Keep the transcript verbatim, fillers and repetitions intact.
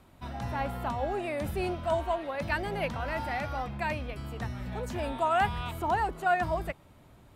就係手語先高峰會，簡單啲嚟講咧，就係一個雞翼節啊！咁全國咧所有最好食